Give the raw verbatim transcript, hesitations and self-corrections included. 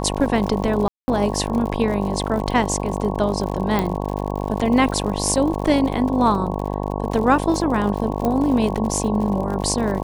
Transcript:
prevented their long legs from appearing as grotesque as did those of the men, but their necks were so thin and long that the ruffles around them only made them seem more absurd.